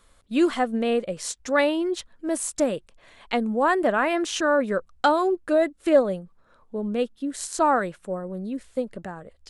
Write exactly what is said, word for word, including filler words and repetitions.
You have made a strange mistake, and one that I am sure your own good feeling will make you sorry for when you think about it.